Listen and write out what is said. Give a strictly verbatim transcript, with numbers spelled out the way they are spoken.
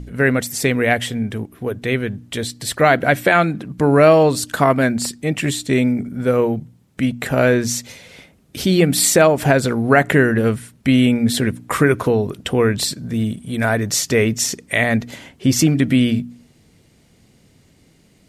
very much the same reaction to what David just described. I found Burrell's comments interesting, though, because he himself has a record of being sort of critical towards the United States, and he seemed to be